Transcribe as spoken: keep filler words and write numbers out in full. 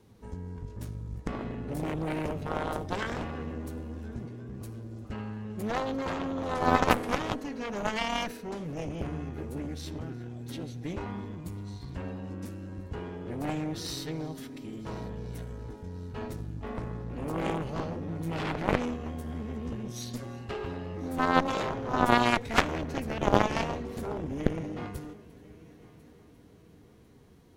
No, no, no, I can't take it away from me. But when you smile, it's just beams. And when you sing off key, and when you hold my dreams, no, no, no, I can't take it away from you.